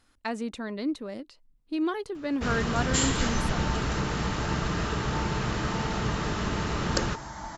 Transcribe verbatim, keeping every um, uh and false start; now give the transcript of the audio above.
As he turned into it, he might have been heard muttering to himself.